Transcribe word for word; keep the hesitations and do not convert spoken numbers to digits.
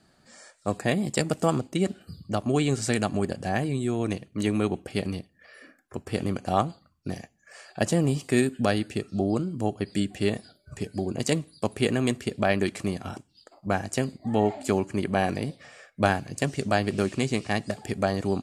ok chắc bắt toán một tiết đọc mũi dương xây đọc mũi đợt đá dương vô nè dương mơ bột hiện nè bột hiện này mà đó nè ở chắc ní cứ bay phiệt bốn vô bay pi phiệt phiệt bốn ở chắc bột hiện nó miền phiệt bay đôi khỉ ở bà chắc bột chồi khỉ bàn đấy bà chắc phiệt bay việt đôi khỉ chẳng ai đặt phiệt bay rùm